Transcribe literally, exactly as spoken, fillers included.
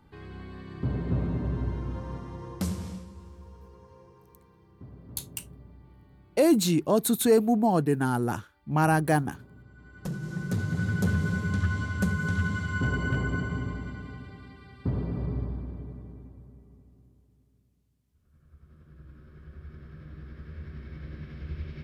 E ji ọtụtụ emume ọdịnala mara Ghana.